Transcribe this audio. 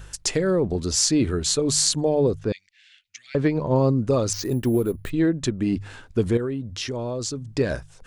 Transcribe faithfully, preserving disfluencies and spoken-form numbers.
It's terrible to see her, so small a thing, driving on thus into what appeared to be the very jaws of death.